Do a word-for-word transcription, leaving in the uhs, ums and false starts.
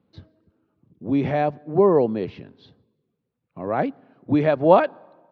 we have world missions. All right? We have what?